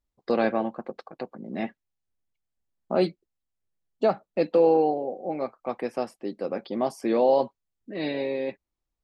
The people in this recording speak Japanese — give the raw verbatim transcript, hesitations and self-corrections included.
ドライバーの方とか特にね。はい。じゃあ、えっと、音楽かけさせていただきますよ。えー